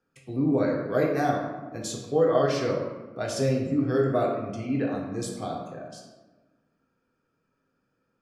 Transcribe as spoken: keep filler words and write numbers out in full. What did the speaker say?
Blue Wire right now and support our show by saying you heard about Indeed on this podcast.